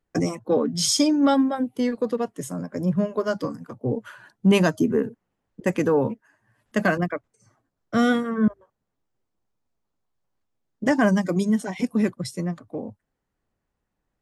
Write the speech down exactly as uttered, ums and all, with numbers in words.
ね、こう、自信満々っていう言葉ってさ、なんか日本語だとなんかこう、ネガティブだけど、だからなんか、うーん、だからなんかみんなさ、ヘコヘコしてなんかこう、